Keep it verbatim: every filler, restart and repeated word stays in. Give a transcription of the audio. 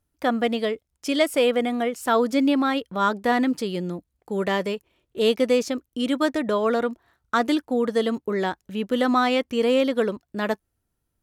കമ്പനികൾ ചില സേവനങ്ങൾ സൗജന്യമായി വാഗ്ദാനം ചെയ്യുന്നു, കൂടാതെ ഏകദേശം ഇരുപത് ഡോളറും അതിൽ കൂടുതലും ഉള്ള വിപുലമായ തിരയലുകളും നടത്തുന്നു.